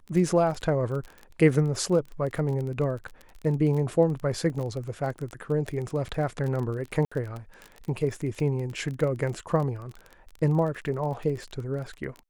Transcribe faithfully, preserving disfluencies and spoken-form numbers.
These last, however, gave them the slip by coming in the dark, and being informed by signals of the fact that the Corinthians left half their number at Cenchreae, in case the Athenians should go against Crommyon, and marched in all haste to the rescue.